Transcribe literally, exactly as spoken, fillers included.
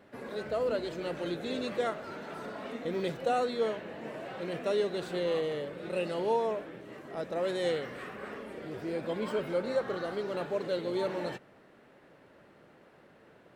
Esta obra, que es una policlínica, en un estadio, en un estadio que se renovó a través de del Fideicomiso de Florida, pero también con aporte del gobierno nacional.